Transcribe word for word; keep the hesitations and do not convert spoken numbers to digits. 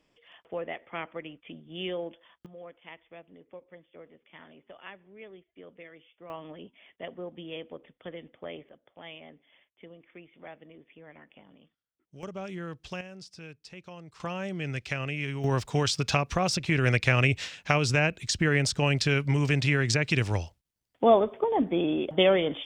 for that property to yield more tax revenue for Prince George's County. So I really feel very strongly that we'll be able to put in place a plan to increase revenues here in our county. What about your plans to take on crime in the county? You were, of course, the top prosecutor in the county. How is that experience going to move into your executive role? Well, it's going to be very